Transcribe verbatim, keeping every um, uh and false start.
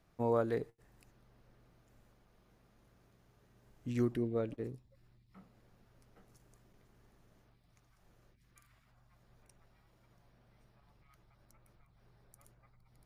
वाले, यूट्यूब वाले।